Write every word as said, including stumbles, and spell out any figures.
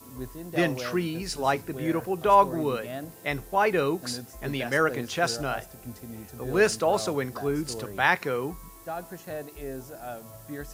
Then trees like the beautiful dogwood and white oaks and the American chestnut. The list also includes tobacco, Dogfish Head is a beer